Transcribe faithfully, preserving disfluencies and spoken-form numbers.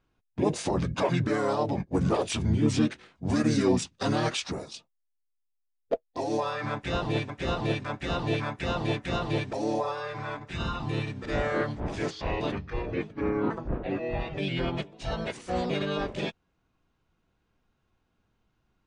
Look for the Gummy Bear album with lots of music, videos, and extras. Oh, I'm a gummy, gummy, I'm gummy, I'm gummy, gummy. Oh, I'm a gummy bear. Yes, I'm a gummy bear. Oh, I'm a yummy, tummy, funny, lucky.